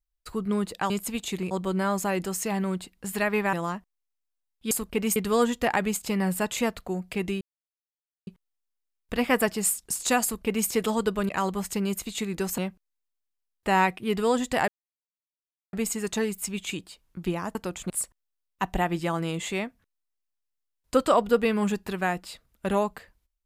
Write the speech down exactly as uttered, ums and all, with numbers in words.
schudnúť, ale necvičili, alebo naozaj dosiahnuť zdravie veľa, je kedy je dôležité, aby ste na začiatku, kedy prechádzate z, z času, kedy ste dlhodobo alebo ste necvičili dosť, tak je dôležité, aby, aby ste začali cvičiť viac a pravidelnejšie. Toto obdobie môže trvať rok,